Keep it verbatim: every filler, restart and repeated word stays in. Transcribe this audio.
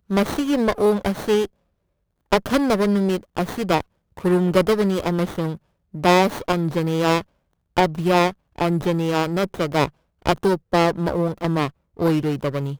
ꯃꯁꯤꯒꯤ ꯃꯑꯣꯡ ꯑꯁꯤ ꯑꯈꯟꯅꯕ ꯅꯨꯃꯤꯠ ꯑꯁꯤꯗ ꯈꯨꯔꯨꯝꯒꯗꯕꯅꯤ ꯑꯃꯁꯨꯡ ꯗꯥꯁ ꯑꯟꯖꯅꯦꯌ, ꯑꯚꯌ ꯑꯟꯖꯅꯦꯌ ꯅꯠꯇ꯭ꯔꯒ ꯑꯇꯣꯞꯄ ꯃꯑꯣꯡ ꯑꯃ ꯑꯣꯏꯔꯣꯏꯗꯕꯅꯤ꯫